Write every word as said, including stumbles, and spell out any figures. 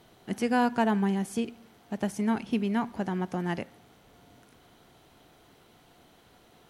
内側から燃やし、私の日々のこだまとなる。